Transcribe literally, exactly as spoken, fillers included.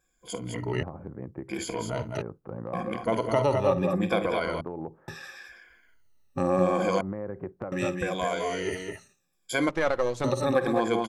Se on niin kuin ihan hyvin tykkäsin näiden juttujen kanssa. Katsotaan, niin mitä pelaajia on tullut. Uh, Heillä on merkittäviä pelaajia. Sen mä tiedän, katsotaan, sen takia mä olisin